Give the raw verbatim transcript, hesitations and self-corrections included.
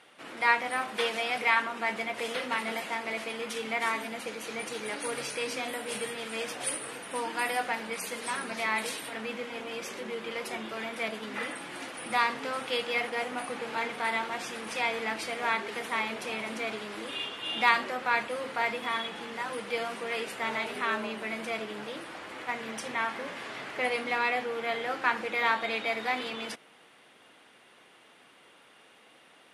Daughter of Devayya, గ్రామం బద్దనపల్లి, మండలం తంగలపల్లి, జిల్లా రాజన్న సిరిసిల్ల జిల్లా. పోలీస్ స్టేషన్లో విధులు నిర్వహిస్తూ హోంగార్డ్గా పనిచేస్తున్న మా డాడీ విధులు నిర్వహిస్తూ డ్యూటీలో చనిపోవడం జరిగింది. దాంతో కేటీఆర్ గారు మా కుటుంబాన్ని పరామర్శించి ఐదు లక్షలు ఆర్థిక సాయం చేయడం జరిగింది. దాంతోపాటు ఉపాధి హామీ కింద ఉద్యోగం కూడా ఇస్తానని హామీ ఇవ్వడం జరిగింది. అక్కడి నుంచి నాకు ఇక్కడ వేములవాడ రూరల్లో కంప్యూటర్ ఆపరేటర్గా నియమించారు.